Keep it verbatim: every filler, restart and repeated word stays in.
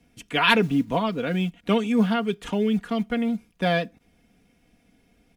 It's got to be bothered. I mean, don't you have a towing company that